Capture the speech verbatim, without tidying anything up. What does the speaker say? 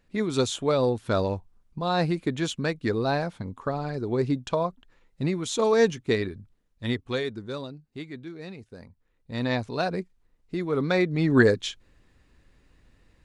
He was a swell fellow. My, he could just make you laugh and cry the way he'd talked, and he was so educated. And he played the villain. He could do anything. And athletic. He would have made me rich.